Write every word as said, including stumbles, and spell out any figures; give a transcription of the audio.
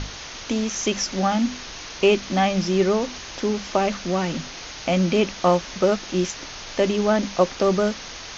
T six one eight nine zero two five Y and date of birth is thirty-one October